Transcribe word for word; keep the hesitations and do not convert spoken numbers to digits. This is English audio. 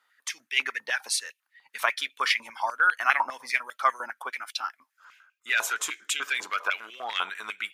too big of a deficit if I keep pushing him harder, and I don't know if he's going to recover in a quick enough time. Yeah, so two two things about that. One, in the